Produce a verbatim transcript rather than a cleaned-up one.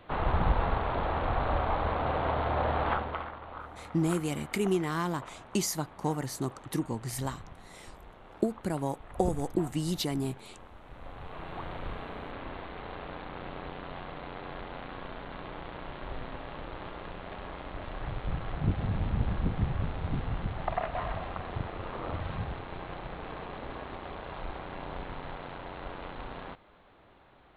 nevjere, kriminala i svakovrsnog drugog zla. Upravo ovo uviđanje